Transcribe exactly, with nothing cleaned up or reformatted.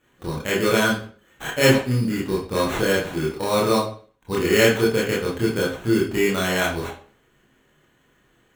Egyaránt ez indította a szerzőt arra, hogy a jegyzeteket a kötet fő témájához